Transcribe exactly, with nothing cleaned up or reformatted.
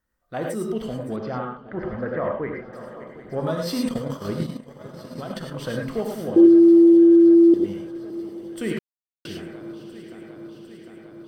来自不同国家、不同的教会，我们心同合意，完成神托付我们的使命。最